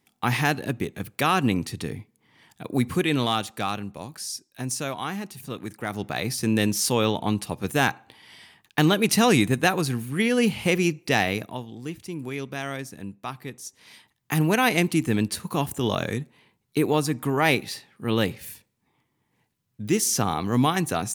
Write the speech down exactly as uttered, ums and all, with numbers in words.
I had a bit of gardening to do. We put in a large garden box, and so I had to fill it with gravel base and then soil on top of that. And let me tell you that that was a really heavy day of lifting wheelbarrows and buckets, and when I emptied them and took off the load, it was a great relief. This psalm reminds us